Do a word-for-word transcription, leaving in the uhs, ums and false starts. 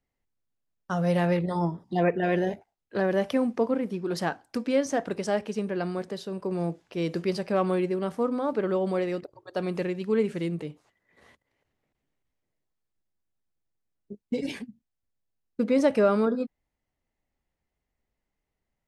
A ver, a ver, no, la ver la verdad la verdad es que es un poco ridículo. O sea, tú piensas, porque sabes que siempre las muertes son como que tú piensas que va a morir de una forma, pero luego muere de otra completamente ridícula y diferente. Tú piensas que va a morir